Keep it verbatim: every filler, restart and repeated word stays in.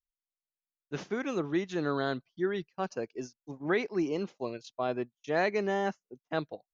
The food in the region around Puri Cuttack is greatly influenced by the Jagannath temple.